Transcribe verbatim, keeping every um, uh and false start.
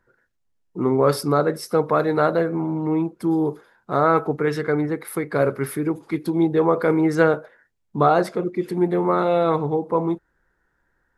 Não gosto nada de estampar e nada muito. Ah, comprei essa camisa que foi cara. Eu prefiro que tu me dê uma camisa básica do que tu me dê uma roupa muito.